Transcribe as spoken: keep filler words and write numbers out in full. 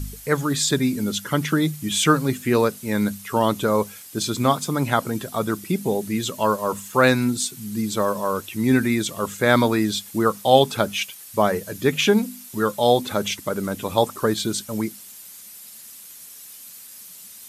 every city in this country. You certainly feel it in Toronto. This is not something happening to other people. These are our friends. These are our communities, our families. We are all touched by addiction. We are all touched by the mental health crisis, and we